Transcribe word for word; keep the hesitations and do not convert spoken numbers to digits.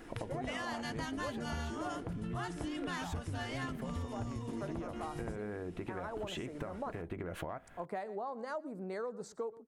Det kan være projekter, det kan være forret. Okay, well now we've narrowed the scope